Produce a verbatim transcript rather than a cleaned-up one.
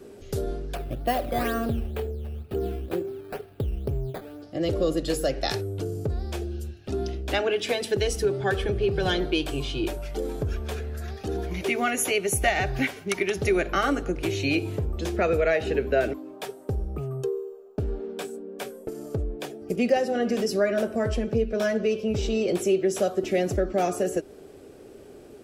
Put that down. And then close it just like that. Now I'm going to transfer this to a parchment paper lined baking sheet. If you want to save a step, you could just do it on the cookie sheet, which is probably what I should have done. If you guys want to do this right on the parchment paper lined baking sheet and save yourself the transfer process,